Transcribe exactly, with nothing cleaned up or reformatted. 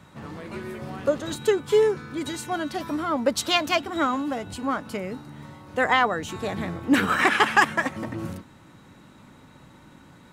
I'm gonna give you one. They're just too cute. You just want to take them home. But you can't take them home, but you want to. They're ours. You can't have them. No.